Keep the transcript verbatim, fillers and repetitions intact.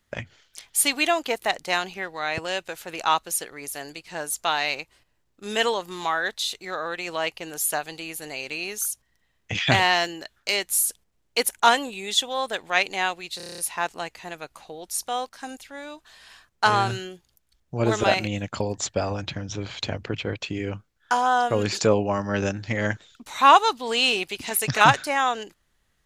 thing. See, we don't get that down here where I live, but for the opposite reason, because by middle of March, you're already like in the seventies and eighties. Yeah. And it's it's unusual that right now we just had like kind of a cold spell come through. Yeah. Um, What where does that my mean, a cold spell in terms of temperature to you? It's um probably still warmer than here. Probably because it got down.